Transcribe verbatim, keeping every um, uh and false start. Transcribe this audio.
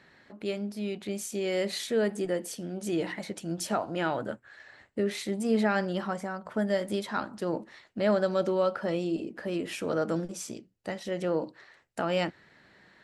编剧这些设计的情节还是挺巧妙的，就实际上你好像困在机场就没有那么多可以可以说的东西，但是就导演。